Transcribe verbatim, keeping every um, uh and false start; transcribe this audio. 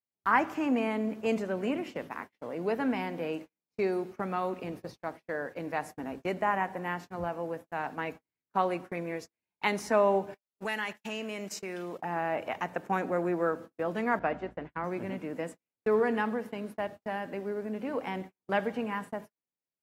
I came in into the leadership, actually, with a mandate to promote infrastructure investment. I did that at the national level with uh, my colleague premiers. And so when I came into, uh, at the point where we were building our budgets and how are we going to do this, there were a number of things that, uh, that we were going to do. And leveraging assets